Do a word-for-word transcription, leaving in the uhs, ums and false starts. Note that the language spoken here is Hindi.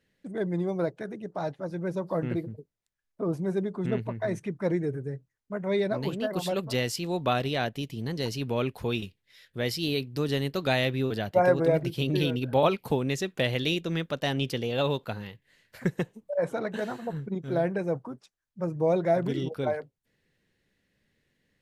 उसमें मिनिमम रखते थे कि पाँच पाँच रुपए सब हम्म हम्म कंट्रीब्यूट, तो उसमें से भी कुछ हम्म लोग हम्म पक्का हम्म। स्किप कर ही देते थे। बट वही है ना, नहीं उस नहीं, टाइम कुछ हमारे लोग पास जैसी वो बारी आती थी ना, जैसी बॉल खोई, वैसी एक दो जने तो गायब ही हो जाते थे, गायब वो हो तुम्हें जाती दिखेंगे ही नहीं, थी। बॉल खोने से पहले ही तुम्हें पता नहीं चलेगा वो कहाँ है। ऐसा लगता है ना, मतलब प्री प्लान्ड है सब कुछ, बस बॉल गायब हुई वो बिल्कुल। गायब।